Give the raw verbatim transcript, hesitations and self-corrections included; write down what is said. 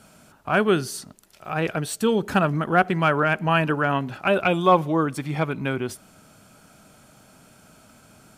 I was, I, I'm still kind of wrapping my ra- mind around, I, I love words if you haven't noticed.